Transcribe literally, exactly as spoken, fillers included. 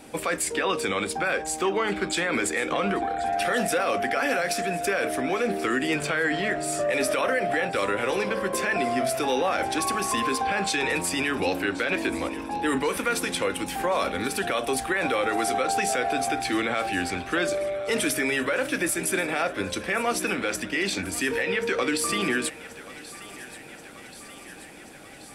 Fight skeleton on his bed, still wearing pajamas and underwear. Turns out, the guy had actually been dead for more than thirty entire years, and his daughter and granddaughter had only been pretending he was still alive just to receive his pension and senior welfare benefit money. They were both eventually charged with fraud, and Mister Gato's granddaughter was eventually sentenced to two and a half years in prison. Interestingly, right after this incident happened, Japan launched an investigation to see if any of their other seniors